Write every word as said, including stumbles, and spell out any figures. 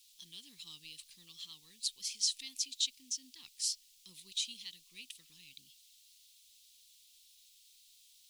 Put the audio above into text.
Another hobby of Colonel Howard's was his fancy chickens and ducks, of which he had a great variety.